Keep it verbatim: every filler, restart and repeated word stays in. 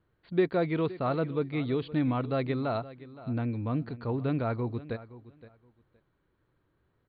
ಬೇಕಾಗಿರೋ ಸಾಲದ ಬಗ್ಗೆ ಯೋಚನೆ ಮಾಡ್ದಾಗೆಲ್ಲ ನಂಗ್ ಮಂಕ್ ಕೌದಂಗ್ ಆಗೋಗುತ್ತೆ.